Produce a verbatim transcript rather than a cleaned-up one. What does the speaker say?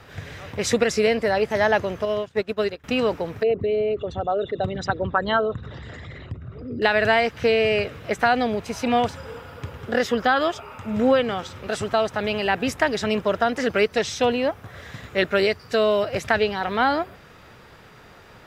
es su presidente, David Ayala, con todo su equipo directivo, con Pepe, con Salvador, que también nos ha acompañado. La verdad es que está dando muchísimos resultados, buenos resultados también en la pista, que son importantes. El proyecto es sólido, el proyecto está bien armado.